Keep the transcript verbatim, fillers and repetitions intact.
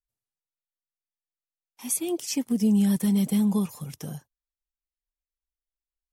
Həsən kişi bu dünyada nədən qorxurdu?